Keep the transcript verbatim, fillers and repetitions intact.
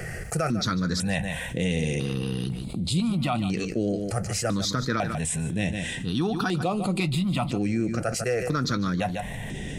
九段ちゃんがですね、えー、神社にを仕立てられたですね、妖怪願掛け神社という形で九段ちゃんがやって